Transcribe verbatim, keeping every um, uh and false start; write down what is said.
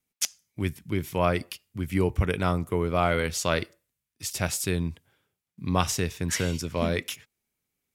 with with like with your product now and Grow with Iris, like it's testing massive in terms of like